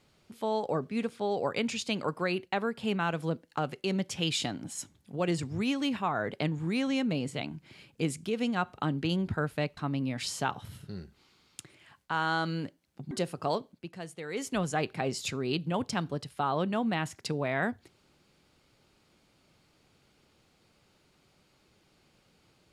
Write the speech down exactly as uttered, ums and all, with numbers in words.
or beautiful or interesting or great ever came out of, of imitations. What is really hard and really amazing is giving up on being perfect, becoming yourself. Hmm. Um, difficult because there is no zeitgeist to read, no template to follow, no mask to wear.